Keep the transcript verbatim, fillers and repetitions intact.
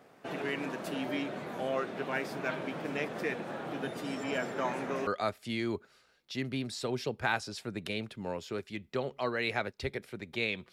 Integrated in the T V or devices that will be connected to the T V as dongle. A few Jim Beam social passes for the game tomorrow. So if you don't already have a ticket for the game,